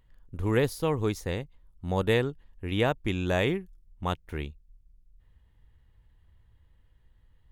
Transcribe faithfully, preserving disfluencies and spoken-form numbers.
ধুৰ্ৰেশ্বৰ হৈছে মডেল ৰিয়া পিল্লাইৰ মাতৃ।